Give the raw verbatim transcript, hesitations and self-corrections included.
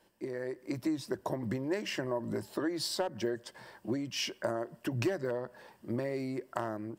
Uh, it is the combination of the three subjects which uh, together may um,